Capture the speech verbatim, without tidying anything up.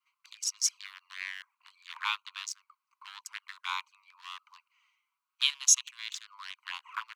pieces here and there, and you have the best goaltender backing you up. Like, in a situation like that, how much